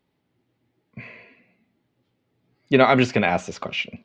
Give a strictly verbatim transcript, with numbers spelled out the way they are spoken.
You know, I'm just gonna ask this question.